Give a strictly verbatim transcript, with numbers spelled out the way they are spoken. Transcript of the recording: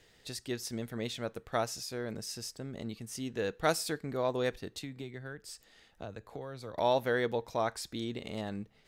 just gives some information about the processor and the system. And you can see the processor can go all the way up to two gigahertz. Uh, the cores are all variable clock speed, and